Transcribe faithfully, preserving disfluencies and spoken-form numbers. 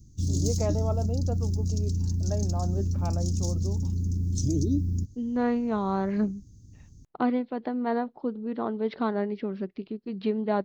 ये कहने वाला नहीं था तुमको कि नहीं नॉनवेज खाना ही छोड़ दो? नहीं। नहीं यार। अरे पता है, मैं ना खुद भी नॉनवेज खाना नहीं छोड़ सकती क्योंकि जिम जा